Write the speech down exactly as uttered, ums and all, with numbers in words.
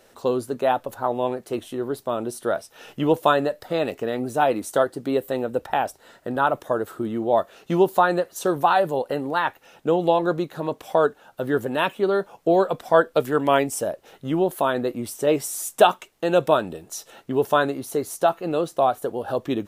Close the gap of how long it takes you to respond to stress. You will find that panic and anxiety start to be a thing of the past and not a part of who you are. You will find that survival and lack no longer become a part of your vernacular or a part of your mindset. You will find that you stay stuck in abundance. You will find that you stay stuck in those thoughts that will help you to